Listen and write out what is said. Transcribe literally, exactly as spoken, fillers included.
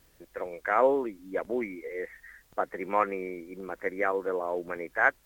troncal i avui és patrimoni immaterial de la humanitat,